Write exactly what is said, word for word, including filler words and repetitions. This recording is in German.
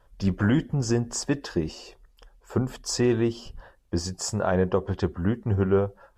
Die Blüten sind zwittrig, fünfzählig, besitzen eine doppelte Blütenhülle